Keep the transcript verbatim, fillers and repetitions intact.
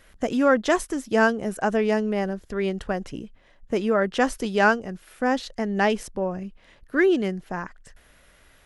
that you are just as young as other young men of three and twenty, that you are just a young and fresh and nice boy, green in fact.